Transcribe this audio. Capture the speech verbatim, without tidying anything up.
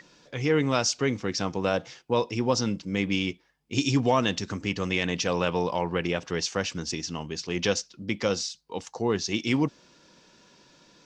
Hearing last spring, for example, that, well, he wasn't maybe, he, he wanted to compete on the N H L level already after his freshman season, obviously, just because, of course, he, he would